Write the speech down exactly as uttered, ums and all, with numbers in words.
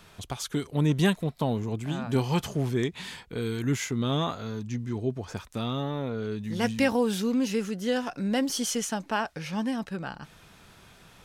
Parce qu'on est bien content aujourd'hui ah. de retrouver euh, le chemin euh, du bureau pour certains. Euh, du... L'apéro Zoom, je vais vous dire, même si c'est sympa, j'en ai un peu marre.